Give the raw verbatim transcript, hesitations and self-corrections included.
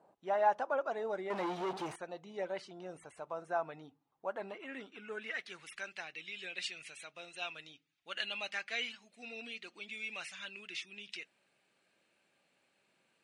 Yaya taɓarɓarewar yanayi yake sanadiyar rashin yin sassaben zamani? Waɗanne irin illoli ake fuskanta dalilin rashin sassaben zamani? Waɗanne matakai hukumomi da ƙungiyoyi masu hannu da shuni ke